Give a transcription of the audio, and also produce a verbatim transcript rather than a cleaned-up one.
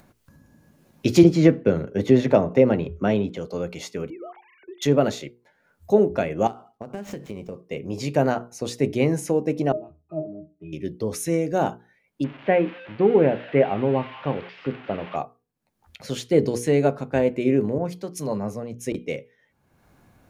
いちにちじゅっぷん宇宙時間をテーマに毎日お届けしており、宇宙話。今回は私たちにとって身近な、そして幻想的な輪っかを持っている土星が一体どうやってあの輪っかを作ったのか、そして土星が抱えているもう一つの謎について